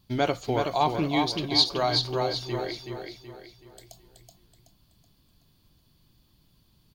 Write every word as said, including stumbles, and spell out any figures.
Metaphor, metaphor often used often to describe role theory. theory.